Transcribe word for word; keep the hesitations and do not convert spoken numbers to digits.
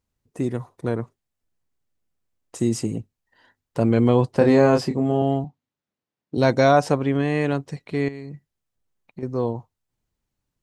tiro, claro. Sí, sí. También me gustaría así como la casa primero antes que, que todo.